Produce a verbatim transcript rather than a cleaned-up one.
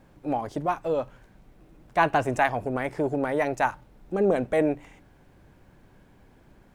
หมอคิดว่าเออการตัดสินใจของคุณไม้คือคุณไม้ยังจะมันเหมือนเป็น